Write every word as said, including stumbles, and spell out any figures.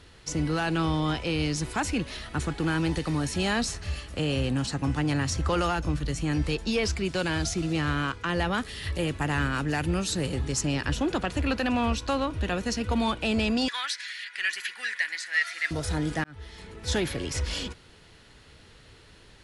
Sin duda no es fácil. Afortunadamente, como decías, eh, nos acompaña la psicóloga, conferenciante y escritora Silvia Álava eh, para hablarnos eh, de ese asunto. Parece que lo tenemos todo, pero a veces hay como enemigos que nos dificultan eso de decir en voz alta, soy feliz.